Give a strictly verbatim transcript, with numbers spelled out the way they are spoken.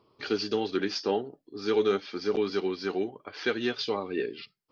résidence de l'Estang, zéro neuf, zéro zéro zéro à Ferrières-sur-Ariège